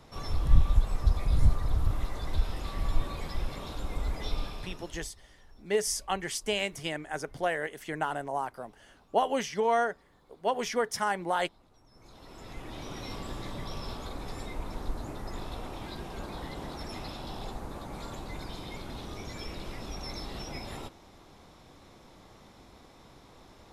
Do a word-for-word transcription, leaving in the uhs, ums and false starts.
People just misunderstand him as a player if you're not in the locker room. What was your what was your time like?